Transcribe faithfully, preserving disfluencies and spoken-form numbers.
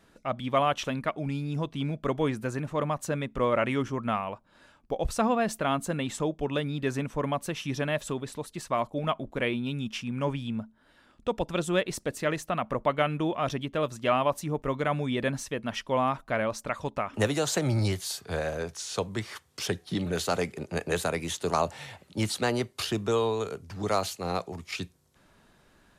a bývalá členka unijního týmu pro boj s dezinformacemi pro Radiožurnál. Po obsahové stránce nejsou podle ní dezinformace šířené v souvislosti s válkou na Ukrajině ničím novým. To potvrzuje i specialista na propagandu a ředitel vzdělávacího programu Jeden svět na školách Karel Strachota. Neviděl jsem nic, co bych předtím nezareg- nezaregistroval. Nicméně přibyl důraz na určitě